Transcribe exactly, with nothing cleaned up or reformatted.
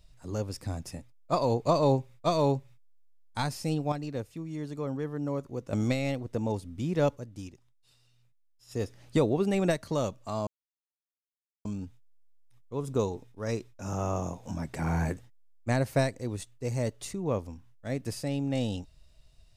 I love his content. Uh-oh, uh-oh, uh-oh. I seen Juanita a few years ago in River North with a man with the most beat up Adidas. Says, yo, what was the name of that club? Um, um Rose Gold, right? Uh, oh my God. Matter of fact, it was they had two of them, right? The same name.